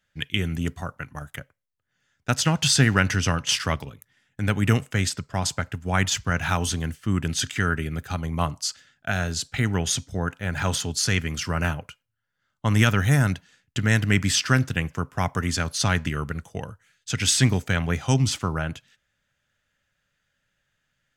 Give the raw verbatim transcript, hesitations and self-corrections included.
in the apartment market. That's not to say renters aren't struggling, and that we don't face the prospect of widespread housing and food insecurity in the coming months, as payroll support and household savings run out. On the other hand, demand may be strengthening for properties outside the urban core, such as single-family homes for rent,